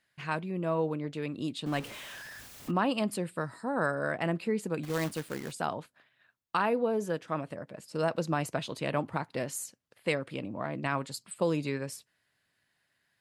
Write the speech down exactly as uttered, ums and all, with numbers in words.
How do you know when you're doing each? And like my answer for her, and I'm curious about your answer for yourself. I was a trauma therapist, so that was my specialty. I don't practice therapy anymore. I now just fully do this